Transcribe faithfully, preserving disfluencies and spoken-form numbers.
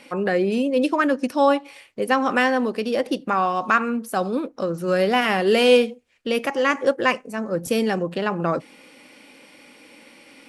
món đấy nếu như không ăn được thì thôi. Thế xong họ mang ra một cái đĩa thịt bò băm sống, ở dưới là lê lê cắt lát ướp lạnh, xong ở trên là một cái lòng đỏ